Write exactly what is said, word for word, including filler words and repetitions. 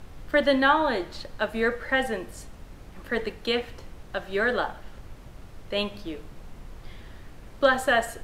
for the knowledge of your presence, and for the gift of your love. Thank you. Bless us